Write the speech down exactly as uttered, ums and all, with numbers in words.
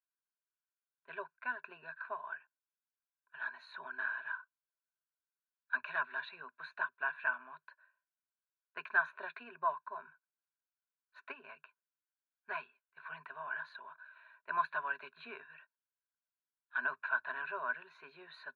Det lockar att ligga kvar, men han är så nära. Han kravlar sig upp och stapplar framåt. Det knastrar till bakom. Steg? Nej, det får inte vara så. Det måste ha varit ett djur. Han uppfattar en rörelse i ljuset